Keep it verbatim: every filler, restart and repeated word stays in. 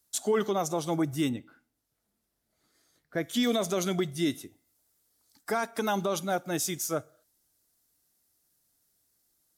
сколько у нас должно быть денег, какие у нас должны быть дети, как к нам должны относиться